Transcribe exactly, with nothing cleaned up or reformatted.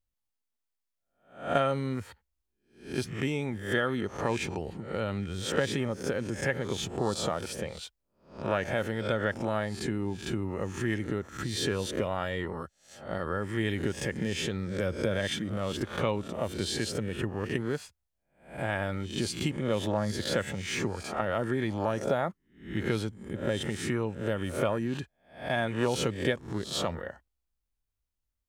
Um, is being very approachable, um, especially on the, the technical support side of things, like having a direct line to to a really good pre-sales guy or uh, a really good technician that that actually knows the code of the system that you're working with, and just keeping those lines exceptionally short. I, I really like that because it, it makes me feel very valued, and we also get somewhere.